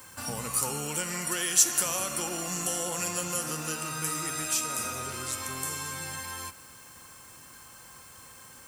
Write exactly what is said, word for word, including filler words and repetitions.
On a cold and gray Chicago morning, another little baby child was born.